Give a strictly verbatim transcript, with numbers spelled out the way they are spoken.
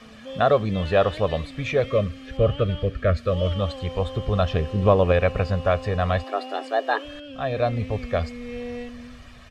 Na rovinu s Jaroslavom Spišiakom, športový podcast o možnosti postupu našej futbalovej reprezentácie na majstrovstvá sveta, aj ranný podcast.